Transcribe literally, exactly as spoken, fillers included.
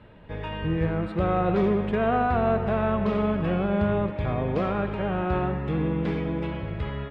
yang selalu datang menertawakanku.